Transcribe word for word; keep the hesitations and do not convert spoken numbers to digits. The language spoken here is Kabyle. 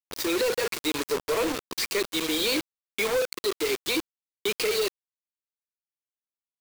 تملا ذاك دي مدبرن أكاديميين يوجد الهجي لكي